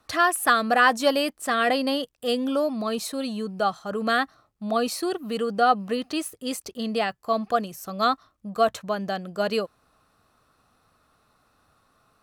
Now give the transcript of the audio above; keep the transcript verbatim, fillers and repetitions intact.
मराठा साम्राज्यले चाँडै नै Anglo Mysore युद्धहरूमा मैसुरविरुद्ध British east India कम्पनीसँग गठबन्धन गऱ्यो।